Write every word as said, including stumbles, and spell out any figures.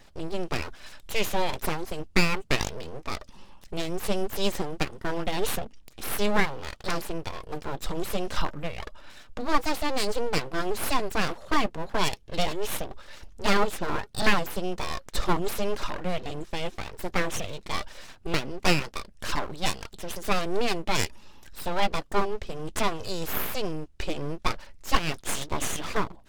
民进党据说有将近八百名的年轻基层党工联署，希望呢赖清德能够重新考虑哦。不过这些年轻党工现在会不会联署要求赖清德重新考虑林非凡，这倒是一个蛮大的考验了，就是在面对所谓的公平、正义、性平的价值的时候，